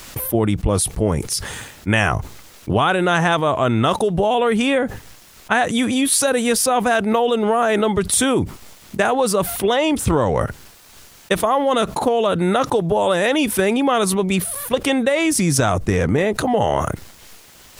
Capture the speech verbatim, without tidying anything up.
forty plus points. Now, why didn't I have a, a knuckleballer here? I, you, you said it yourself, I had Nolan Ryan, number two. That was a flamethrower. If I want to call a knuckleballer anything, you might as well be flicking daisies out there, man. Come on.